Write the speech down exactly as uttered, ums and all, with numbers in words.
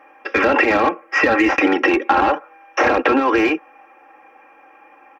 vingt et un, service limité à Saint-Honoré.